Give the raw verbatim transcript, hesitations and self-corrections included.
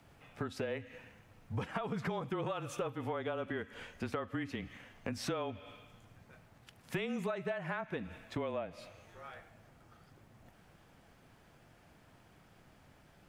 per se, but I was going through a lot of stuff before I got up here to start preaching. And so things like that happen to our lives. Right.